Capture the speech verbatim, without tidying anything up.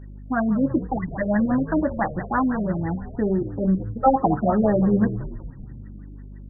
ทางยี่สิบแปดแต่วันนี้ไม่ต้องไปแตะไปต้องเลยนะคือเป็นโลกของเขาเลยดีไหม